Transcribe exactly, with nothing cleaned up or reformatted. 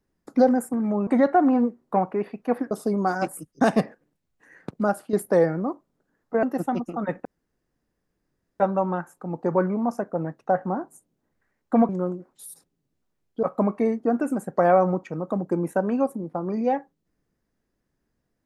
Planes son muy... Que yo también, como que dije que yo soy más, más fiestero, ¿no? Pero antes estamos conectando más, como que volvimos a conectar más. Como que, no- yo, como que yo antes me separaba mucho, ¿no? Como que mis amigos y mi familia